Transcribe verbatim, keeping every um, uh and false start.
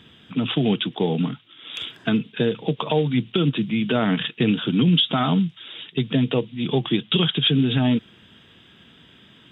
naar voren toe komen. En uh, ook al die punten die daarin genoemd staan, ik denk dat die ook weer terug te vinden zijn